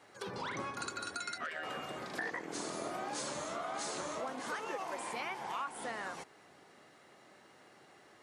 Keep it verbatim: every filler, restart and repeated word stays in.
one hundred percent awesome!